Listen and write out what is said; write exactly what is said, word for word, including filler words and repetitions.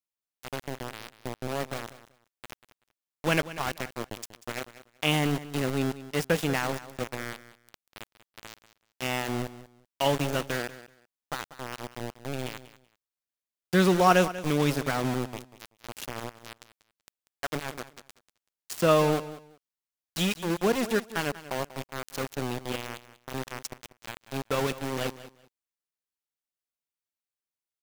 when a project releases, right? And, you know, we, especially now, and all these other platforms, there's a lot of noise around movies. So, do you, what is your kind of policy for social media? Do you go into, like,